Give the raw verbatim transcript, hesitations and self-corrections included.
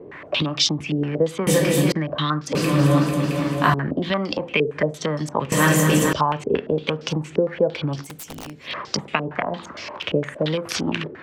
connection to you. This is a connection they can't ignore. Um, even if there's distance or time space apart, it, it, they can still feel connected to you despite that. Okay, so let's see.